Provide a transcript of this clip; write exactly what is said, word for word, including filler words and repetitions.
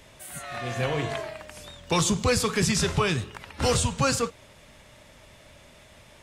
Desde hoy. Por supuesto que sí se puede. Por supuesto.